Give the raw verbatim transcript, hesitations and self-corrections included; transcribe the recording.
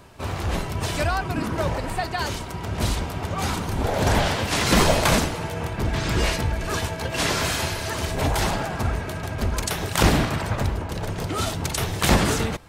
Your armor is broken, soldat!